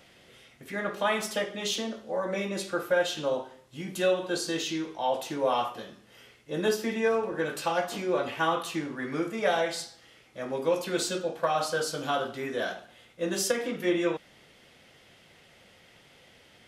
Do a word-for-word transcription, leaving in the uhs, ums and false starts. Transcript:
If you're an appliance technician or a maintenance professional, you deal with this issue all too often. In this video, we're going to talk to you on how to remove the ice, and we'll go through a simple process on how to do that. In the second video,